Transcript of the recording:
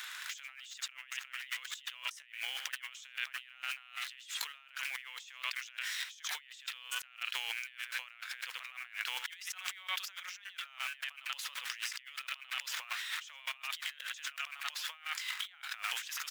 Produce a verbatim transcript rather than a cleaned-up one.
przelaliście Prawa i Sprawiedliwości do Sejmu, ponieważ pani radna gdzieś w kuluarach mówiło się o tym, że szykuje się do startu w wyborach do parlamentu i stanowiła to zagrożenie dla pana posła Dobrzyńskiego, dla pana posła Szałabawki czy dla pana posła Jacha, bo wszystko